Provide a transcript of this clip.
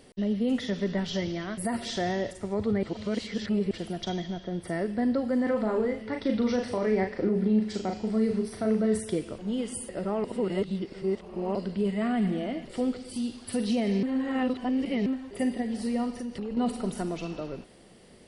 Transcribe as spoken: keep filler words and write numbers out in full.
Największe wydarzenia zawsze z powodu najpotwornych przeznaczanych na ten cel będą generowały takie duże twory jak Lublin w przypadku województwa lubelskiego. Nie jest rolą odbieranie funkcji codziennych centralizującym jednostkom samorządowym.